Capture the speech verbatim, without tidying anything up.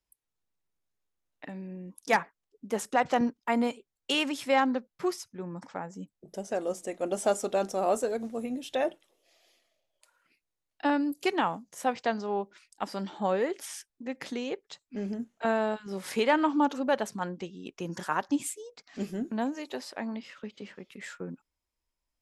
ähm, ja, das bleibt dann eine ewig währende Pusteblume quasi. Das ist ja lustig. Und das hast du dann zu Hause irgendwo hingestellt? Ähm, genau, das habe ich dann so auf so ein Holz geklebt, mhm. äh, so Federn nochmal drüber, dass man die, den Draht nicht sieht. Mhm. Und dann sieht das eigentlich richtig, richtig schön aus.